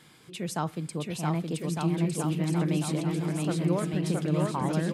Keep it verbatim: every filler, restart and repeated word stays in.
yourself into a panic if you do receive information from your particular caller.